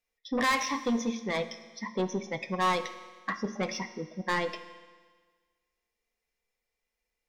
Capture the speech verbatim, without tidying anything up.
Cymraeg Lladin Saesneg, Lladin Saesneg Cymraeg, a Saesneg Lladin Cymraeg.